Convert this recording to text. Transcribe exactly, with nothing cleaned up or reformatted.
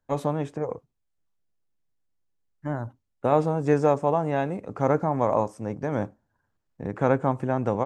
Daha sonra işte ha, daha sonra ceza falan, yani Karakan var aslında, değil mi? E, Karakan falan da var.